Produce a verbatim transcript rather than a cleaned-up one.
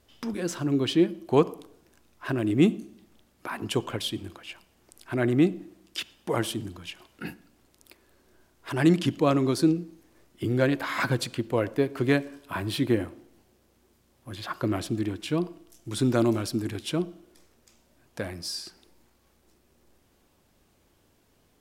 기쁘게 사는 것이 곧 하나님이 만족할 수 있는 거죠. 하나님이 기뻐할 수 있는 거죠. 하나님이 기뻐하는 것은 인간이 다 같이 기뻐할 때 그게 안식이에요. 어제 잠깐 말씀드렸죠? 무슨 단어 말씀드렸죠? 댄스.